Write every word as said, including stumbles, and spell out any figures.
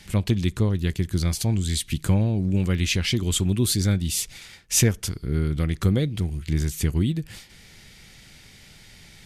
planté le décor il y a quelques instants, nous expliquant où on va aller chercher grosso modo ces indices. Certes, euh, dans les comètes, donc les astéroïdes,